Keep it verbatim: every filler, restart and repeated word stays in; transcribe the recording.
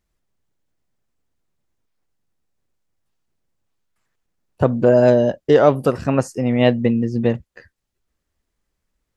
طب آه، ايه افضل خمس انميات بالنسبة لك؟